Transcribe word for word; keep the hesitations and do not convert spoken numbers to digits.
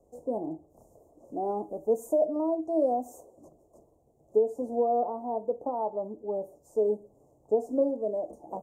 spinning. Now, if it's sitting like this, this is where I have the problem with, see, just moving it. I